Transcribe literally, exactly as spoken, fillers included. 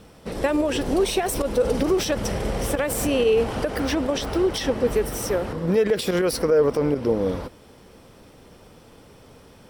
Там, может, ну, сейчас вот дружат с Россией, так уже, может, лучше будет все. Мне легче живется, когда я об этом не думаю.